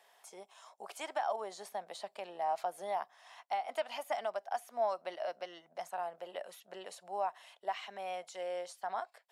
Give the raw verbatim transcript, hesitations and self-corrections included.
وكتير بقوي الجسم بشكل فظيع. انت بتحس انه بتقسمه بال... بال... مثلا بالأس... بالاسبوع لحمة دجاج سمك؟